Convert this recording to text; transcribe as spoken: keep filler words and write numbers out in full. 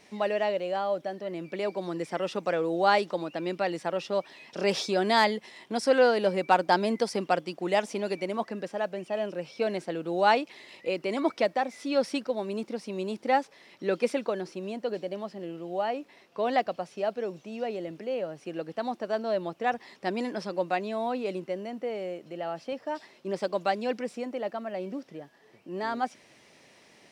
Un valor agregado tanto en empleo como en desarrollo para Uruguay, como también para el desarrollo regional, no solo de los departamentos en particular, sino que tenemos que empezar a pensar en regiones al Uruguay. Eh, tenemos que atar sí o sí como ministros y ministras lo que es el conocimiento que tenemos en el Uruguay con la capacidad productiva y el empleo. Es decir, lo que estamos tratando de mostrar, también nos acompañó hoy el intendente de, de La Valleja y nos acompañó el presidente de la Cámara de Industria. Nada más.